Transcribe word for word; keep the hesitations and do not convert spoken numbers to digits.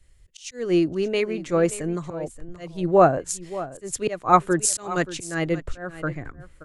Surely we may rejoice in the hope that he was, since we have offered so much united prayer for him.